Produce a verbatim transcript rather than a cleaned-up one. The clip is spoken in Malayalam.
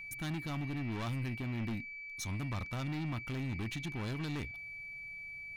സ്ഥാനി കാമുകനെ വിവാഹം കഴിക്കാൻ വേണ്ടി സ്വന്തം ഭർത്താവിനെയും മക്കളെയും ഉപേക്ഷിച്ചു പോയവളല്ലേ?